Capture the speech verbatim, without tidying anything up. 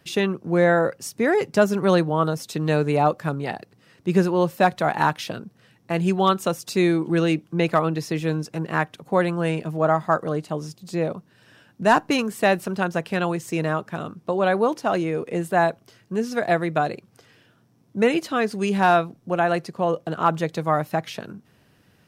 where Spirit doesn't really want us to know the outcome yet because it will affect our action. And he wants us to really make our own decisions and act accordingly of what our heart really tells us to do. That being said, sometimes I can't always see an outcome. But what I will tell you is that, and this is for everybody, many times we have what I like to call an object of our affection.